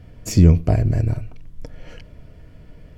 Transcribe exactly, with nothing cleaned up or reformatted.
Beziehung bei Männern.